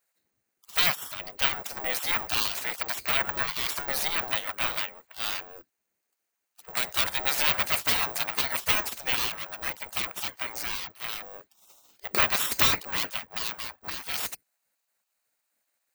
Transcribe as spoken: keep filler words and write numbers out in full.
Yes, and you go into the museum doors, so you can just go in and use the museum that you're building. Um, and go to the museum of the stands, and if you have stands to the island, and they can take some things out. Um, you build a stock market, maybe, maybe